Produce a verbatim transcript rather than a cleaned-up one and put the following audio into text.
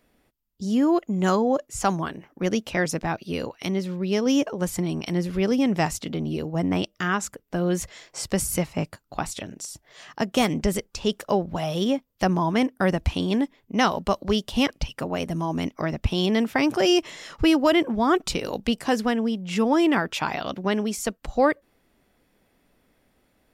you know someone really cares about you and is really listening and is really invested in you when they ask those specific questions. Again, does it take away the moment or the pain? No, but we can't take away the moment or the pain. And frankly, we wouldn't want to, because when we join our child, when we support